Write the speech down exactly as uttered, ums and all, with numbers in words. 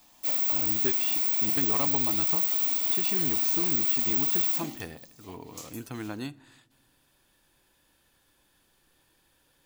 이백일 번 만나서 칠십육 승 육십이 무 칠십삼 패로 인터밀란이